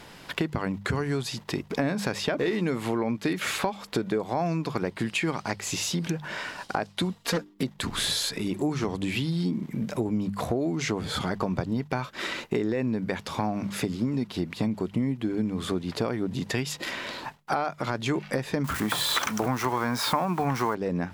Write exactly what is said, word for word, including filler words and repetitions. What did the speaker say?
marqué par une curiosité insatiable et une volonté forte de rendre la culture accessible à toutes et tous. Et aujourd'hui, au micro, je serai accompagné par Hélène Bertrand-Féline, qui est bien connue de nos auditeurs et auditrices à Radio F M plus. Bonjour Vincent, bonjour Hélène.